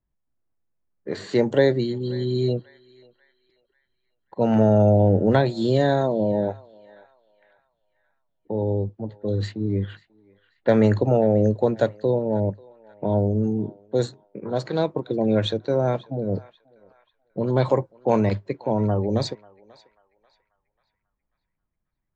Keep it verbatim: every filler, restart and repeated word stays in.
Eh, Siempre vi como una guía o, o ¿cómo te puedo decir? También como un contacto a un, pues más que nada porque la universidad te da como un mejor conecte con algunas.